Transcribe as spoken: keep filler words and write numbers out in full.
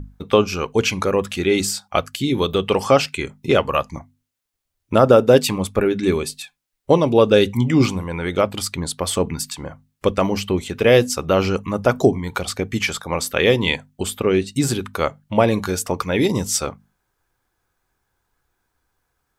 Тот же очень короткий рейс от Киева до Трухашки и обратно. Надо отдать ему справедливость. Он обладает недюжинными навигаторскими способностями, потому что ухитряется даже на таком микроскопическом расстоянии устроить изредка маленькое столкновеннице